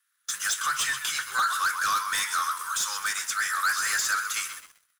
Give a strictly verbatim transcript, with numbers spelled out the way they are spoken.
Just punch in keyword like dog, Meg, Commodore, Soul eighty-three, or Isaiah seventeen.